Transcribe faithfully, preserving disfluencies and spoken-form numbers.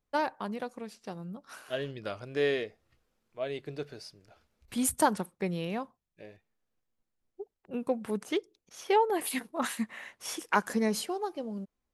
딸 아니라 그러시지 않았나? 아닙니다. 근데 많이 근접했습니다. 비슷한 접근이에요? 네. 이거 뭐지? 시원하게 먹, 시, 아, 그냥 시원하게 먹는.